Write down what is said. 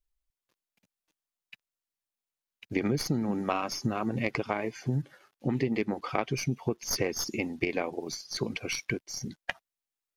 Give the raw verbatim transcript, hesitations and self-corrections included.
Wir müssen nun Maßnahmen ergreifen, um den demokratischen Prozess in Belarus zu unterstützen.